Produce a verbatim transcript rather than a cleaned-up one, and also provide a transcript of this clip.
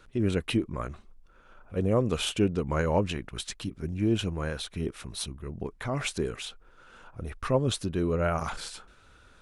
He was a cute man, and he understood that my object was to keep the news of my escape from Sir Gilbert Carstairs, and he promised to do what I asked.